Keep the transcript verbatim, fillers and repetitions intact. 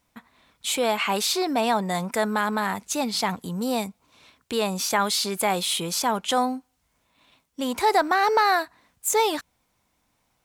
却还是没有能跟妈妈见上一面，便消失在学校中。里特的妈妈最